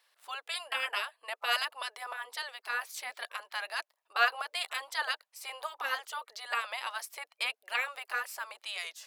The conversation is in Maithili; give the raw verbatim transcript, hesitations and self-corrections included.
फुलपिङ डाँडा नेपालक मध्यमांचल विकास क्षेत्र अंतर्गत बागमती अंचलक सिन्धुपाल्चोक जिला में अवस्थित एक ग्राम विकास समिति अछि।